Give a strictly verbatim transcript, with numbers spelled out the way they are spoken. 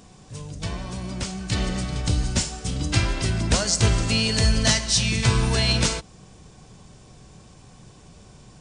Was the feeling that you ain't